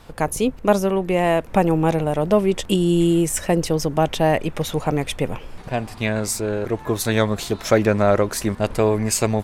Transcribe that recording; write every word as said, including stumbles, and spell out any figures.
wakacji. Bardzo lubię panią Marylę Rodowicz i z chęcią zobaczę i posłucham, jak śpiewa. Chętnie z grupką znajomych się przejdę na Roxy, na tą niesamowitą